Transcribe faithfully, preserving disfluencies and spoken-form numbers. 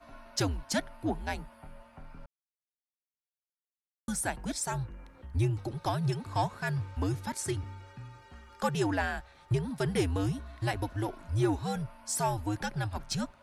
trồng chất của ngành. Giải quyết xong, nhưng cũng có những khó khăn mới phát sinh. Có điều là những vấn đề mới lại bộc lộ nhiều hơn so với các năm học trước.